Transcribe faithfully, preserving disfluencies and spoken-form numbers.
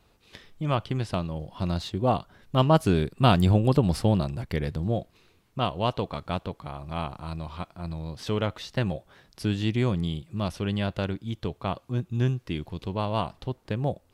今キムさんの話は、まあ、まず、まあ、日本語でもそうなんだけれども、まあ、和とかがとかがあのはあの省略しても通じるように、まあ、それにあたるいとかうぬんっていう言葉はとっても